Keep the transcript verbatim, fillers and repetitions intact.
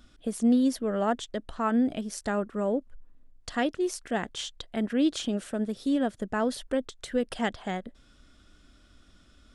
His knees were lodged upon a stout rope, tightly stretched and reaching from the heel of the bowsprit to a cathead.